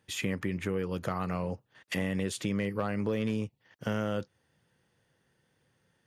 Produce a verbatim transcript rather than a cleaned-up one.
champion Joey Logano and his teammate Ryan Blaney uh,